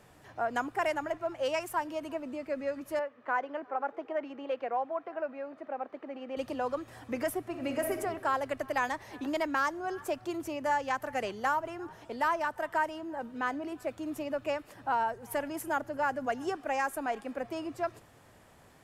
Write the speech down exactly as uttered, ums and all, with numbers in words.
നമുക്കറിയാം നമ്മളിപ്പം A I സാങ്കേതിക വിദ്യയൊക്കെ ഉപയോഗിച്ച് കാര്യങ്ങൾ പ്രവർത്തിക്കുന്ന രീതിയിലേക്ക് റോബോട്ടുകൾ ഉപയോഗിച്ച് പ്രവർത്തിക്കുന്ന രീതിയിലേക്ക് ലോകം വികസിപ്പി വികസിച്ച ഒരു കാലഘട്ടത്തിലാണ് ഇങ്ങനെ മാനുവൽ ചെക്ക് ഇൻ ചെയ്ത യാത്രക്കാരെ എല്ലാവരെയും എല്ലാ യാത്രക്കാരെയും മാനുവലി ചെക്ക് ഇൻ ചെയ്തൊക്കെ സർവീസ് നടത്തുക അത് വലിയ പ്രയാസമായിരിക്കും. പ്രത്യേകിച്ച്